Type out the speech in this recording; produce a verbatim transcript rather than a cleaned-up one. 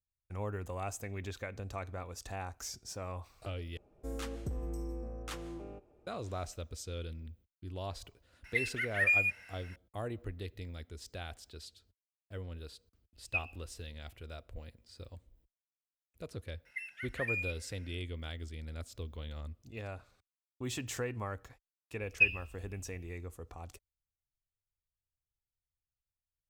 in order. The last thing we just got done talking about was tax. So. Oh yeah. That was last episode, and we lost. Basically, I, I, I'm already predicting like the stats. Just everyone just stopped listening after that point. So that's okay. We covered the San Diego magazine, and that's still going on. Yeah, we should trademark, get a trademark for Hidden San Diego for a podcast.